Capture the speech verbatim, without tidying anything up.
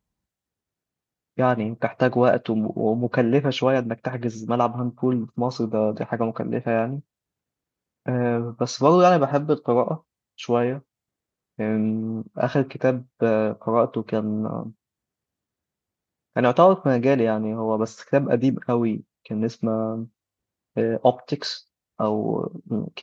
يعني بتحتاج وقت وم- ومكلفة شوية إنك تحجز ملعب هاندبول في مصر، ده دي حاجة مكلفة يعني. آه، بس برضه يعني بحب القراءة شوية. آم، آخر كتاب آه، قرأته كان كان يعتبر في مجالي يعني، هو بس كتاب قديم قوي، كان اسمه أوبتكس، أو